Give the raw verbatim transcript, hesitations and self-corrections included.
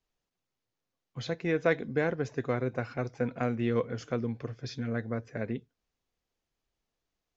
Osakidetzak behar besteko arreta jartzen al dio euskaldun profesionalak batzeari?